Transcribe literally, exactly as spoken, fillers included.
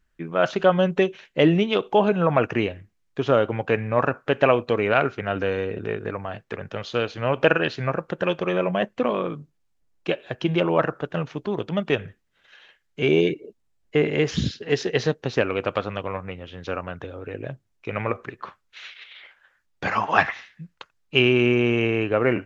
Y básicamente el niño cogen y lo malcrían. Tú sabes, como que no respeta la autoridad al final de, de, de los maestros. Entonces, si no, te, re- si no respeta la autoridad de los maestros, ¿qué- ¿a quién día lo va a respetar en el futuro? ¿Tú me entiendes? Eh, eh, es, es, es especial lo que está pasando con los niños, sinceramente, Gabriel, ¿eh? Que no me lo explico. Pero bueno, eh, Gabriel.